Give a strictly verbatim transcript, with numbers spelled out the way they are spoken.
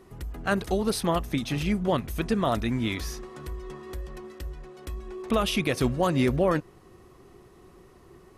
and all the smart features you want for demanding use. Plus you get a one-year warranty